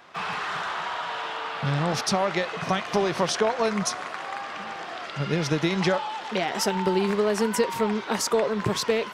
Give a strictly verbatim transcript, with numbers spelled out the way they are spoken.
And off target, thankfully for Scotland. But there's the danger. Yeah, it's unbelievable, isn't it, from a Scotland perspective?